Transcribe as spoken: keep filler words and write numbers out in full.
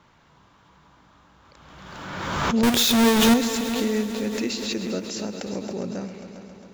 лучшие ужастики две тысячи двадцатого года